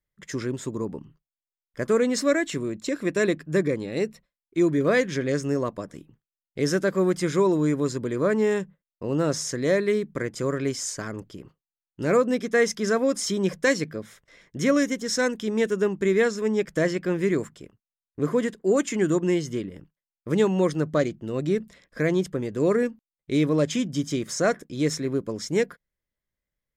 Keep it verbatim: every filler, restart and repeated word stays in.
к чужим сугробам. Которые не сворачивают, тех Виталик догоняет и убивает железной лопатой. Из-за такого тяжелого его заболевания у нас с Лялей протерлись санки. Народный китайский завод синих тазиков делает эти санки методом привязывания к тазикам веревки. Выходит очень удобное изделие. В нем можно парить ноги, хранить помидоры и волочить детей в сад, если выпал снег,